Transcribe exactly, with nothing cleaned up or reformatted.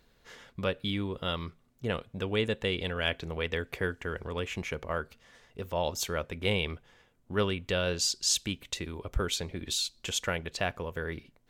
But you, um, you know, the way that they interact and the way their character and relationship arc evolves throughout the game really does speak to a person who's just trying to tackle a very